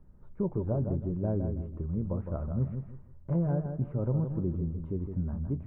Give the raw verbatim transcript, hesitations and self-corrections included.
çok özel beceriler geliştirmeyi başarmış. Eğer iş arama sürecinin içerisinden geçiyorsanız,